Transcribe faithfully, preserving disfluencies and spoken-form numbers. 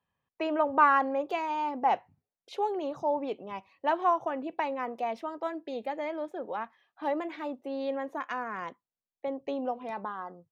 ธีมโรงบาลไหมแก แบบช่วงนี้โควิดไง แล้วพอคนที่ไปงานแกช่วงต้นปี ก็จะได้รู้สึกว่า เฮ้ย มันไฮจีน มันสะอาด เป็นธีมโรงพยาบาล